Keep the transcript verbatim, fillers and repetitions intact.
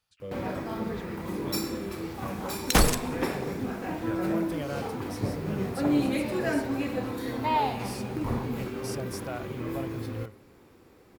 One thing I'd add to this is in the sense that, you know, when it comes to